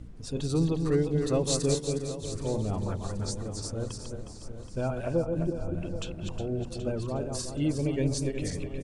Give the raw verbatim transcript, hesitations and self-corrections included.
The citizens approve themselves still before now, my prince, the other said. They are ever independent and hold to their rights even against the king.